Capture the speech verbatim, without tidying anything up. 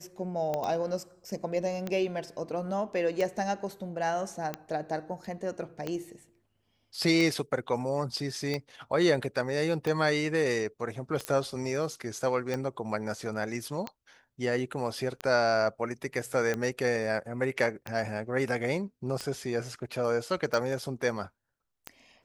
como algunos se convierten en gamers, otros no, pero ya están acostumbrados a tratar con gente de otros países. Sí, súper común, sí, sí. Oye, aunque también hay un tema ahí de, por ejemplo, Estados Unidos que está volviendo como al nacionalismo y hay como cierta política esta de Make eh, America eh, Great Again. No sé si has escuchado de eso, que también es un tema.